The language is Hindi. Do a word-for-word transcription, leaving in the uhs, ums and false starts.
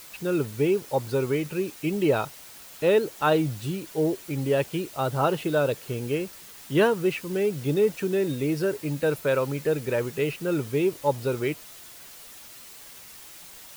National wave observatory India L I ji O India की आधारशिला रखेंगे। यह विश्व में गिने चुने लेज़र इंटरफेरोमीटर ग्रेविटेशनल वेव ऑब्जर्वेट